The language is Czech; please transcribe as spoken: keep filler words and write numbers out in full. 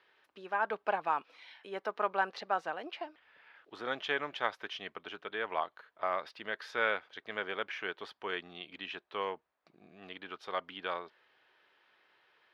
Bývá doprava. Je to problém třeba zelenče? U zelenče jenom částečně, protože tady je vlak a s tím, jak se, řekněme, vylepšuje to spojení, i když je to někdy docela bída.